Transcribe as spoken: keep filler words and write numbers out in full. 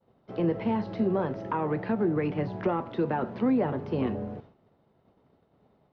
In the past two months, our recovery rate has dropped to about three out of ten.